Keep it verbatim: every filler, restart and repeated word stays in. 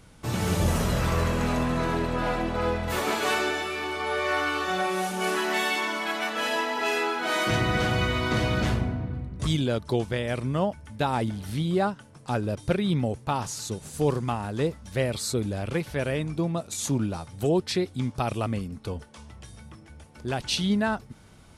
Il governo dà il via al primo passo formale verso il referendum sulla voce in Parlamento. La Cina